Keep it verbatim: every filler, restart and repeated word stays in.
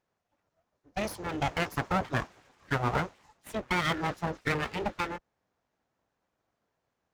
This non-data support mode, however, still are merchants are not independent